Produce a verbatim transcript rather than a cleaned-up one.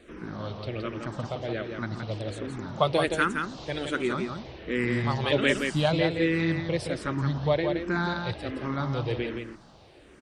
No, esto lo da mucha fuerza para ya planificar la solución. ¿Cuántos están? Tenemos aquí hoy. Eh, Más o menos. Comerciales de empresas estamos en cuarenta, estamos hablando de veinte.